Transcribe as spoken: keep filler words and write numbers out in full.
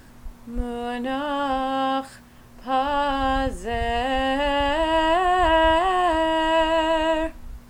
Munach Pazer